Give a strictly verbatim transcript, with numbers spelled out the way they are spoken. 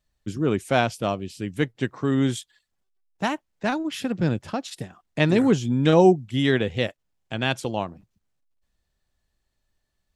was really fast, obviously. Victor Cruz, that that should have been a touchdown. And there yeah. was no gear to hit, and that's alarming.